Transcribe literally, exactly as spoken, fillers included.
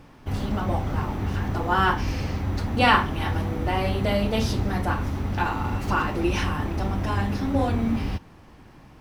ที่มาบอกเรานะคะแต่ว่าทุกอย่างเนี่ยมันได้ได้ได้คิดมาจากฝ่ายบริหารกรรมการข้างบน